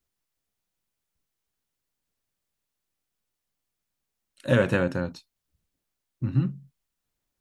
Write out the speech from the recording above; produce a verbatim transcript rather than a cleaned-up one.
Evet, evet, evet. Hı hı.